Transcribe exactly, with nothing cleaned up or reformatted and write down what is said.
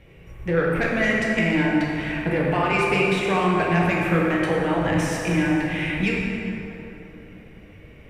Their equipment and their bodies being strong, but nothing for mental wellness. And you